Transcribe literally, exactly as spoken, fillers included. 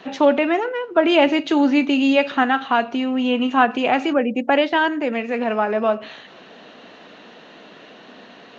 छोटे में ना मैं बड़ी ऐसे चूजी थी कि ये खाना खाती हूँ ये नहीं खाती, ऐसी बड़ी थी, परेशान थे मेरे से घर वाले बहुत।